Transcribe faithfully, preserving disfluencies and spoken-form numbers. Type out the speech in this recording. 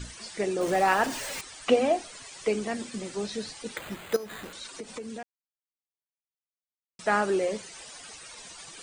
que lograr que tengan negocios exitosos, que tengan estables